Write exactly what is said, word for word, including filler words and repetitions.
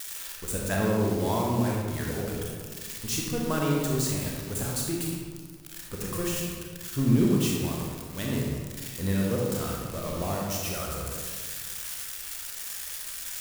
with a venerable long white beard, opened it, and she put money into his hand without speaking. But the Christian, who knew what she wanted, went in, and in a little time got a large jug of it.